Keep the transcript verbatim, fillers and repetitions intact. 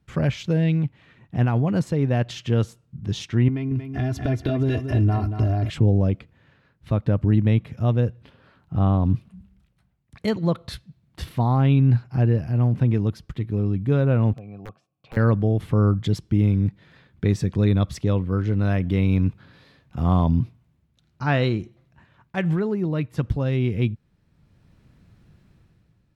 fresh thing. And I want to say that's just the streaming aspect of it and not the actual, like, fucked up remake of it. Um, it looked fine. I, I don't think it looks particularly good. I don't think it looks terrible for just being basically an upscaled version of that game. Um, I, I'd really like to play a